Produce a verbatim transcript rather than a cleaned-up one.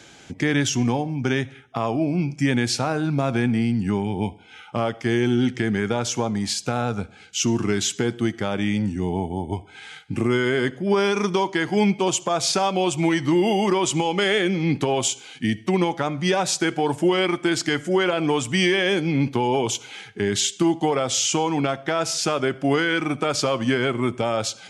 que eres un hombre, aún tienes alma de niño, aquel que me da su amistad, su respeto y cariño. Recuerdo que juntos pasamos muy duros momentos, y tú no cambiaste por fuertes que fueran los vientos. Es tu corazón una casa de puertas abiertas,